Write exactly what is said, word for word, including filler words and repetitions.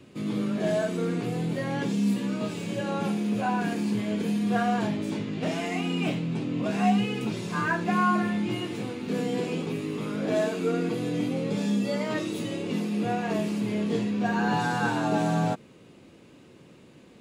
Forever and until your flash in the past. Hey, wait, I got a new complaint. Forever and until your flash in the past.